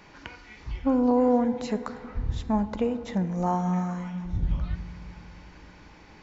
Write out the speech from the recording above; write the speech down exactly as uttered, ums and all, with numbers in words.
лунтик смотреть онлайн